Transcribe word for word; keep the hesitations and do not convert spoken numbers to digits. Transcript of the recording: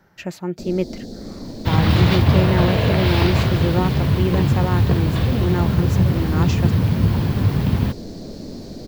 سنتيمتر وعرضه كان واحد ونصف ذراع تقريبا سبعة وستون وخمسة من عشرة